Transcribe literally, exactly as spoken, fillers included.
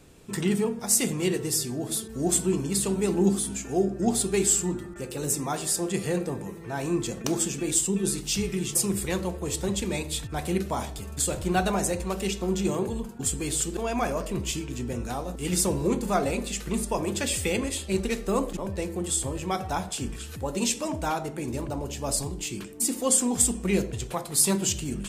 Incrível a cernelha desse urso. O urso do início é o Melursus, ou urso beiçudo, e aquelas imagens são de Ranthambore, na Índia. Ursos beiçudos e tigres se enfrentam constantemente naquele parque. Isso aqui nada mais é que uma questão de ângulo. O urso beiçudo não é maior que um tigre de Bengala. Eles são muito valentes, principalmente as fêmeas, entretanto, não têm condições de matar tigres. Podem espantar, dependendo da motivação do tigre. E se fosse um urso preto de quatrocentos quilos?